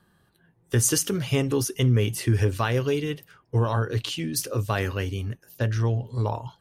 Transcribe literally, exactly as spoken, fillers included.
The system handles inmates who have violated or are accused of violating federal law.